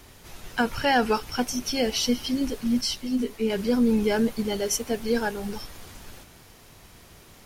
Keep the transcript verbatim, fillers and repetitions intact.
Après avoir pratiqué à Sheffield, Lichfield et à Birmingham, il alla s'établir à Londres.